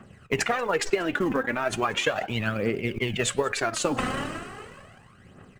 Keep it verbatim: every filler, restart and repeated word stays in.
It's kind of like Stanley Kubrick and Eyes Wide Shut. You know, it, it just works out so